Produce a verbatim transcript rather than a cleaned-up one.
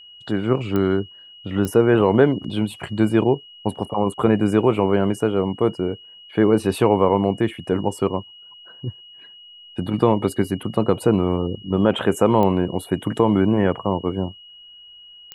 Je te jure, je, je le savais. Genre, même, je me suis pris deux zéro. On se, pre- enfin, on se prenait deux zéro. J'ai envoyé un message à mon pote. euh, je fais, ouais, c'est sûr, on va remonter. Je suis tellement serein. C'est tout le temps, parce que c'est tout le temps comme ça. Nos, nos matchs récemment, on est, on se fait tout le temps mener et après, on revient.